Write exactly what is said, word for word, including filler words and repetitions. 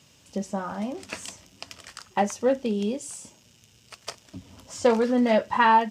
designs. As for these, so were the notepads